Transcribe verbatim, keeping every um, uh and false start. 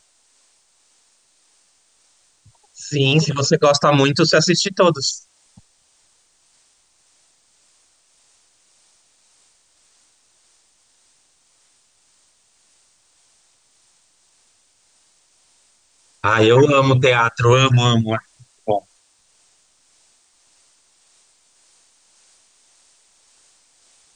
Sim, se você gosta muito, você assiste todos. Ah, eu amo teatro, amo, amo. Bom,